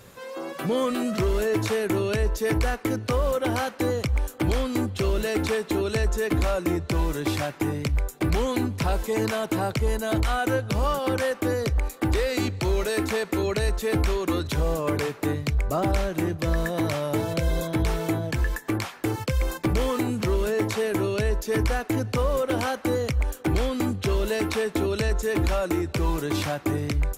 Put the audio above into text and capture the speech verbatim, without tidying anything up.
মন রয়েছে রয়েছে দেখ তোর হাতে, মন চলেছে চলেছে খালি তোর সাথে। মন থাকে না থাকে না আর ঘরেতে, যেই পড়েছে পড়েছে তোর ঝড়েতে বারে বার। মন রয়েছে রয়েছে দেখ তোর হাতে, মন চলেছে চলেছে খালি তোর সাথে।